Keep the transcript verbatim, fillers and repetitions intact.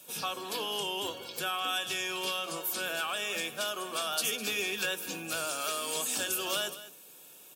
الروح تعالي وارفعيها الراس، جميلتنا وحلوة